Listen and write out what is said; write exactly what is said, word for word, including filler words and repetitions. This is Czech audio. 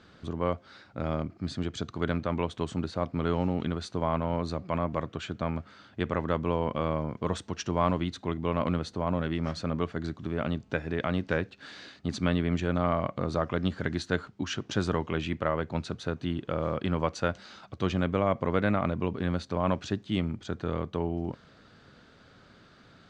Zhruba, myslím, že před covidem tam bylo sto osmdesát milionů investováno, za pana Bartoše tam je pravda bylo rozpočtováno víc, kolik bylo na investováno, nevím, já jsem nebyl v exekutivě ani tehdy, ani teď. Nicméně vím, že na základních registrech už přes rok leží právě koncepce té inovace a to, že nebyla provedena a nebylo investováno předtím, před tou